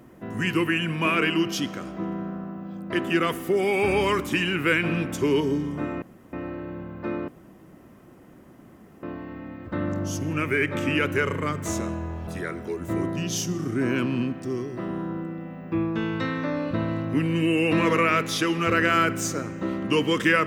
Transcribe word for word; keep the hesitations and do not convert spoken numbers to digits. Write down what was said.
Qui dove il mare luccica e tira forti il vento, su una vecchia terrazza che al golfo di Sorrento, un uomo abbraccia una ragazza dopo che ha